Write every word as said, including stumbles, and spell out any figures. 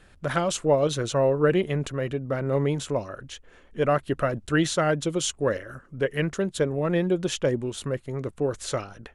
The house was, as already intimated, by no means large. It occupied three sides of a square, the entrance and one end of the stables making the fourth side.